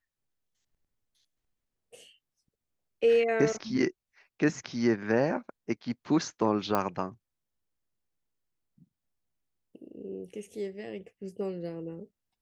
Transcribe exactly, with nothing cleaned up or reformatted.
Et euh, Qu'est-ce qui est, qu'est-ce qui est vert et qui pousse dans le jardin? qu'est-ce qui est vert et qui pousse dans le jardin?